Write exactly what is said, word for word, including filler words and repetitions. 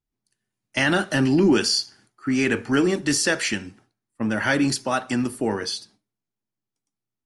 Anna and Louis create a brilliant deception from their hiding spot in the forest.